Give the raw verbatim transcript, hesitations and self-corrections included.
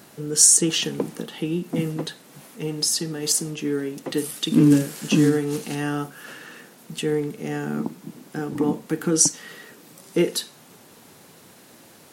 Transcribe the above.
in the session that he and and Sir Mason Jury did together mm. during our during our our block, because it